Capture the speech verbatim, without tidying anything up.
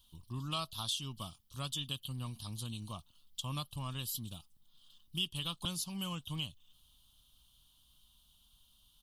룰라 다 시우바 브라질 대통령 당선인과 전화통화를 했습니다. 미 백악관은 성명을 통해